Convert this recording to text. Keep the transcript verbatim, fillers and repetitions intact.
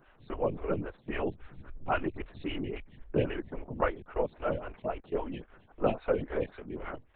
someone who in this field, and they could see me, then they would come right across now and try and kill you. That's how aggressive they were.